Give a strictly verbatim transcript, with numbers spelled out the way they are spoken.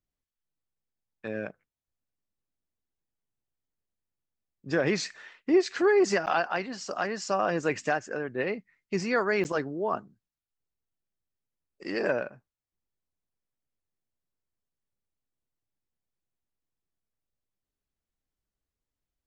Yeah. Yeah, he's he's crazy. I, I just I just saw his like stats the other day. His E R A is like one. Yeah.